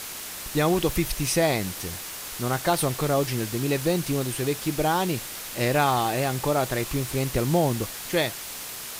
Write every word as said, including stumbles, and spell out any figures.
Abbiamo avuto fifty Cent, non a caso ancora oggi nel duemilaventi uno dei suoi vecchi brani era, è ancora tra i più influenti al mondo. Cioè